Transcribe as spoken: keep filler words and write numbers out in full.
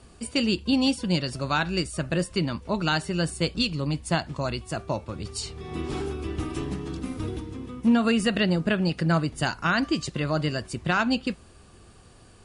I nisu ni razgovarali sa Brstinom, oglasila se i glumica Gorica Popović. Novoizabrani upravnik Novica Antić, prevodilac i pravnik,